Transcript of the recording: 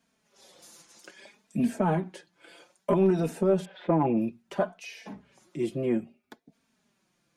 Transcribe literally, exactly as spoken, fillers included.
In fact, only the first song, "Touch", is new.